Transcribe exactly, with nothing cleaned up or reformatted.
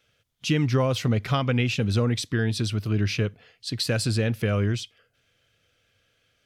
Jim draws from a combination of his own experiences with leadership, successes and failures,